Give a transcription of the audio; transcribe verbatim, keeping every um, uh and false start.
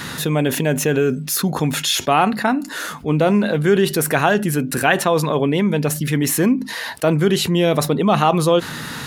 für meine finanzielle Zukunft sparen kann. Und dann äh, würde ich das Gehalt, diese dreitausend Euro nehmen, wenn das die für mich sind. Dann würde ich mir, was man immer haben sollte,